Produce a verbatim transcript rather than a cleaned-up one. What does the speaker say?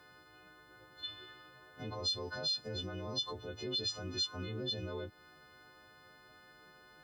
En qualsevol cas, els manuals cooperatius estan disponibles en la web.